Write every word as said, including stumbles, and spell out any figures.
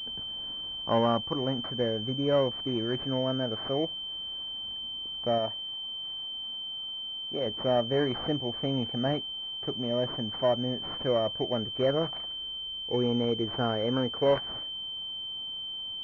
I'll uh, put a link to the video of the original one that I saw. Uh, yeah, it's a very simple thing you can make. Took me less than five minutes to uh, put one together. All you need is uh, emery cloth,